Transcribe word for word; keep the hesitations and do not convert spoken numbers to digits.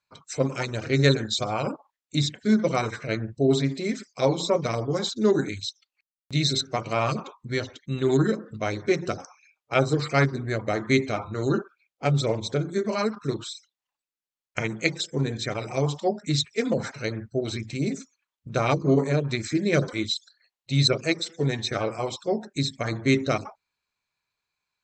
von einer reellen Zahl ist überall streng positiv, außer da, wo es null ist. Dieses Quadrat wird null bei Beta, also schreiben wir bei Beta null, ansonsten überall Plus. Ein Exponentialausdruck ist immer streng positiv, da wo er definiert ist. Dieser Exponentialausdruck ist bei Beta